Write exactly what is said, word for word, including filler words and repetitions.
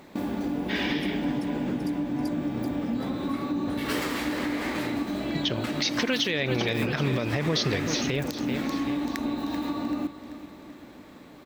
그렇죠. 혹시 크루즈 여행은 한번 해보신 적 있으세요?